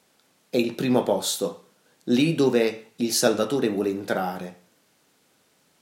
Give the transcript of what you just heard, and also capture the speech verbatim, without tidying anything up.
è il primo posto, lì dove il Salvatore vuole entrare.